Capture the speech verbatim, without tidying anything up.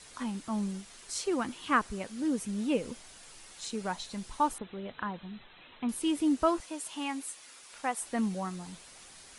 I am only too unhappy at losing you." She rushed impulsively at Ivan, and seizing both his hands, pressed them warmly.